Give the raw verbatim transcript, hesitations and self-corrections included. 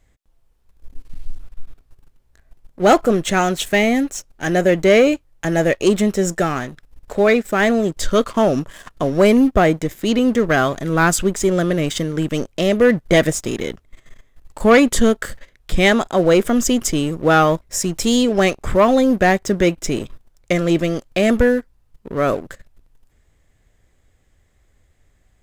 Welcome, Challenge fans. Another day, another agent is gone. Corey finally took home a win by defeating Darrell in last week's elimination, leaving Amber devastated. Corey took Cam away from C T, while C T went crawling back to Big T, and leaving Amber rogue.